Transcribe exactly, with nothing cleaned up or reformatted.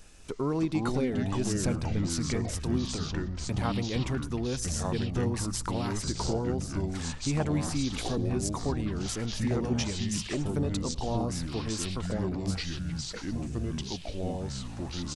early declared his sentiments against Luther, and having entered the lists in those scholastic quarrels, he had received from his courtiers and theologians infinite applause for his performance.